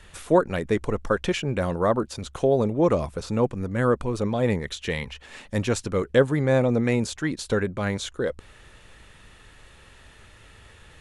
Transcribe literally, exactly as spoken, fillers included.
fortnight they put a partition down Robertson's coal and wood office and opened the Mariposa Mining Exchange, and just about every man on the main street started buying scrip.